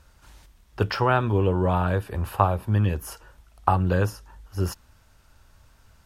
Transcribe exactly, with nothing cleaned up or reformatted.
The tram will arrive in five minutes unless this